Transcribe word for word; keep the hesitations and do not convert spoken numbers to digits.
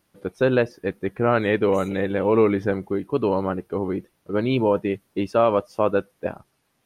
selles, et ekraani edu on neile olulisem kui koduomanike huvid, aga niimoodi ei saavat saadet teha.